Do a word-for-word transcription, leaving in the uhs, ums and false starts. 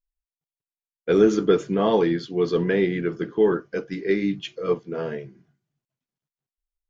Elizabeth Knollys was a maid of the court at the age of nine.